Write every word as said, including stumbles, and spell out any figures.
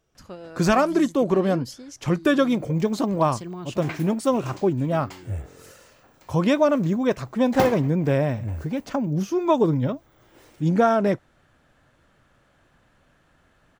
그 사람들이 또 그러면 절대적인 공정성과 어떤 균형성을 갖고 있느냐. 네. 거기에 관한 미국의 다큐멘터리가 있는데 네. 그게 참 우스운 거거든요. 인간의